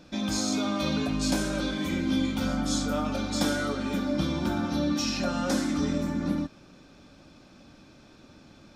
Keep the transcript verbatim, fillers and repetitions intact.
Solitary, solitary moon shining.